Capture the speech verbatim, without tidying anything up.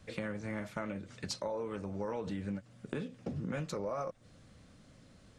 Everything I found, it, it's all over the world even. It meant a lot.